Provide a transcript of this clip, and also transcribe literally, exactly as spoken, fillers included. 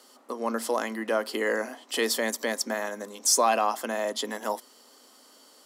the wonderful angry duck here, chase Vance Bance man, and then you slide off an edge, and then he'll